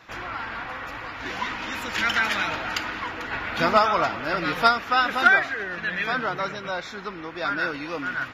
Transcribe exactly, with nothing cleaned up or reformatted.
一次全翻过来了。全翻过来，没问题。翻翻翻转，翻转到现在试这么多遍，没有一个。